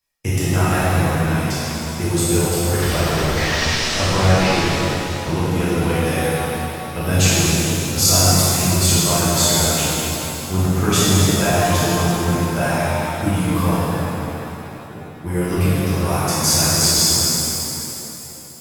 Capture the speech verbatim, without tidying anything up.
It did not happen overnight. It was built brick by brick. A bright here, a look the other way there. Eventually, the silence became the survival strategy. When the person with the badge told them to bring it back, who do you call? We are looking at the rocks inside the system.